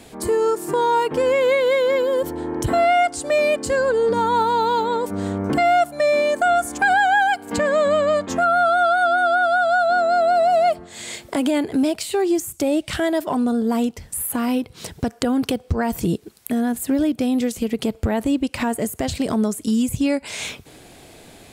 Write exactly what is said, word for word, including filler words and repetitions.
To forgive, teach me to love, give me the strength to try. Again, make sure you stay kind of on the light side, but don't get breathy. And it's really dangerous here to get breathy, because especially on those E's here,